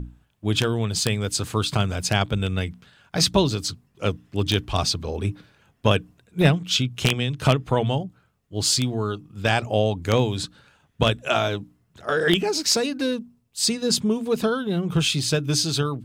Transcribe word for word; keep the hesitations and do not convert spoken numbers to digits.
which everyone is saying that's the first time that's happened, and I, I suppose it's a legit possibility. But, you know, she came in, cut a promo. We'll see where that all goes. But uh, are, are you guys excited to see this move with her? You know, because she said this is her